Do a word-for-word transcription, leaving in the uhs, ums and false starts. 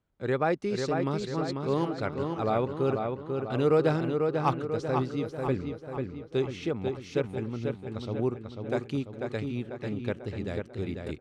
رٮ۪وٲیتی سینماہس منٛز کٲم کرنہٕ علاوٕ کٔر انورودھاہن اکھ دستاویزی فلم تہٕ شےٚ مختصر فلمن ہُنٛد تصور، تحقیق، تحریر، اینکر تہٕ ہدایت کٲری تہِ۔